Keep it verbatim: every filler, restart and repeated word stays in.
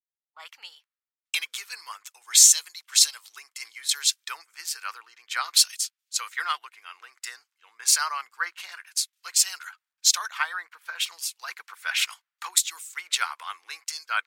Like me. In a given month, over seventy percent of LinkedIn users don't visit other leading job sites. So if you're not looking on LinkedIn, you'll miss out on great candidates, like Sandra. Start hiring professionals like a professional. Post your free job on linkedin dot